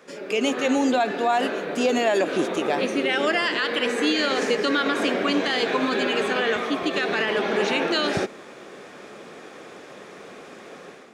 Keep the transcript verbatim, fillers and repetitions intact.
Que en este mundo actual tiene la logística. Es decir, ahora ha crecido, se toma más en cuenta de cómo tiene que ser la logística para los proyectos.